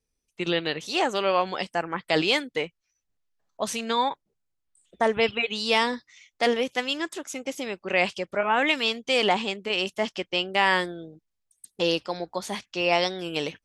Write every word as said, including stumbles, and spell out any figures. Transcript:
la energía, solo vamos a estar más caliente. O si no, tal vez vería, tal vez también otra opción que se me ocurre es que probablemente la gente estas que tengan eh, como cosas que hagan en el